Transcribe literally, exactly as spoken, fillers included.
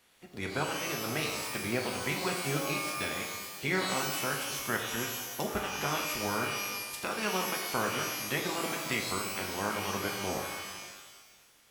the ability and the means to be able to be with you each day, hear unsearched scriptures, open up God's Word, study a little bit further, dig a little bit deeper, and learn a little bit more.